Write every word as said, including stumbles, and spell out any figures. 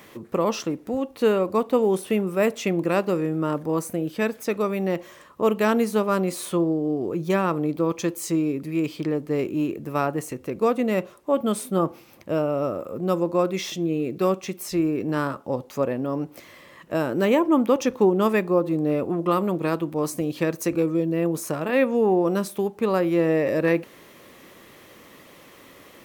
Prošli put gotovo u svim većim gradovima Bosne i Hercegovine organizovani su javni dočeci dvije hiljade dvadesete. godine, odnosno e, novogodišnji dočeci na otvorenom. Na javnom dočeku nove godine u glavnom gradu Bosne i Hercegovine u Sarajevu nastupila je reg...